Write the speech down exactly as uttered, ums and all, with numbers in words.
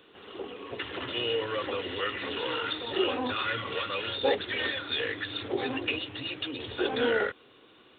More of the workforce. One time one oh six point six with A T Tool Center.